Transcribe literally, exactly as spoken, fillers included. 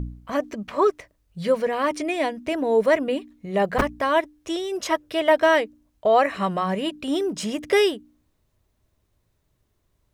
अद्भुत! युवराज ने अंतिम ओवर में लगातार तीन छक्के लगाए और हमारी टीम जीत गई।